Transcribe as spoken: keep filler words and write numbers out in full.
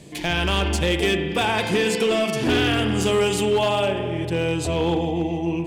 Cannot take it back, his gloved hands are as white as old.